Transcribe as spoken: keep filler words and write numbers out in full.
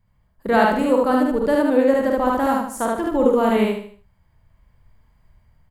ராத்திரி உட்காந்து புத்தகம் எழுதுறத பார்த்தா சத்தம் போடுவாரே.